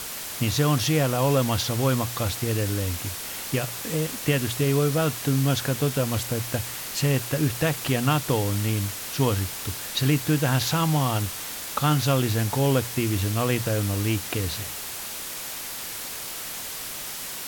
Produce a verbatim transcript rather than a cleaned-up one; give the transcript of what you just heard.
niin se on siellä olemassa voimakkaasti edelleenkin. Ja tietysti ei voi välttyä myöskään toteamasta, että se, että yhtäkkiä NATO on niin suosittu, se liittyy tähän samaan kansallisen kollektiivisen alitajunnan liikkeeseen.